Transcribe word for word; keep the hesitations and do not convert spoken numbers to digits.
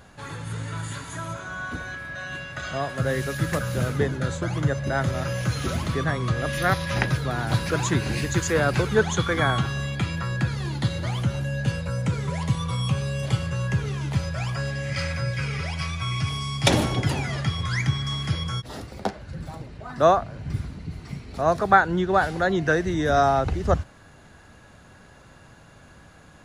Đó, và đây các kỹ thuật bên shop Minh Nhật đang tiến hành lắp ráp và cân chỉnh những cái chiếc xe tốt nhất cho khách hàng. Đó, đó các bạn, như các bạn cũng đã nhìn thấy thì uh, kỹ thuật